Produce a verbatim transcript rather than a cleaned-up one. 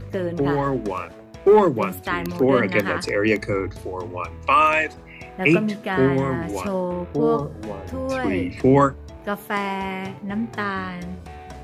เกินค่ะ four one four one three four again that's area code four one five แล้วก็มีการโชว์พวกถ้วยกาแฟน้ำตาล